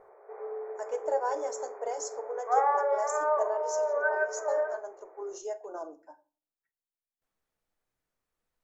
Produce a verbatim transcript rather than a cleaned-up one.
Aquest treball ha estat pres com un exemple clàssic d'anàlisi formalista en antropologia econòmica.